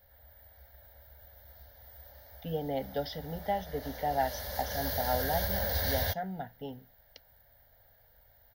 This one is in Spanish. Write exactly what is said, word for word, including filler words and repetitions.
Tiene dos ermitas dedicadas a Santa Olalla y a San Martín.